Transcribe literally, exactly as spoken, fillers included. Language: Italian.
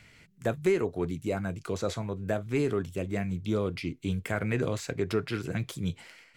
davvero quotidiana di cosa sono davvero gli italiani di oggi in carne ed ossa, che Giorgio Zanchini